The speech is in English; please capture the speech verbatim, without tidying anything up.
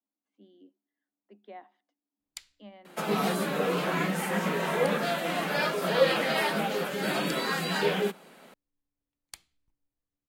see the gift in